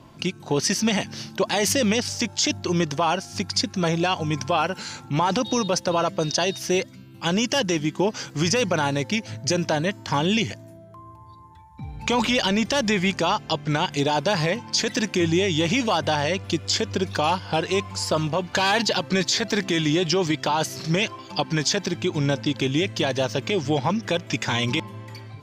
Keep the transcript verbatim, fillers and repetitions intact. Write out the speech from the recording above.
की कोशिश में है। तो ऐसे में शिक्षित उम्मीदवार शिक्षित महिला उम्मीदवार माधोपुर बस्तवाड़ा पंचायत से अनीता देवी को विजय बनाने की जनता ने ठान ली है, क्योंकि अनीता देवी का अपना इरादा है। क्षेत्र के लिए यही वादा है कि क्षेत्र का हर एक संभव कार्य अपने क्षेत्र के लिए, जो विकास में अपने क्षेत्र की उन्नति के लिए किया जा सके, वो हम कर दिखाएंगे।